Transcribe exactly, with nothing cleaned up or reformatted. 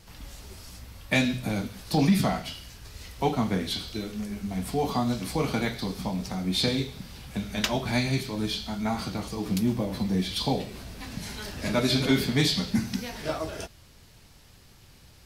En uh, Ton Lievaert, ook aanwezig, de, mijn voorganger, de vorige rector van het H W C. En, en ook hij heeft wel eens nagedacht over nieuwbouw van deze school. En dat is een eufemisme. Ja.